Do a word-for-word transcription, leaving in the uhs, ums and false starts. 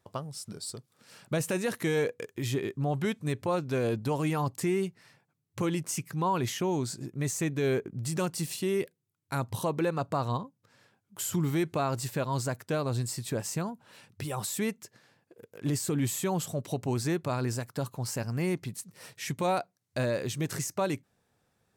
penses de ça? Ben, c'est-à-dire que je, mon but n'est pas de, d'orienter politiquement les choses, mais c'est de, d'identifier un problème apparent soulevé par différents acteurs dans une situation, puis ensuite, les solutions seront proposées par les acteurs concernés, puis je suis pas, euh, je maîtrise pas les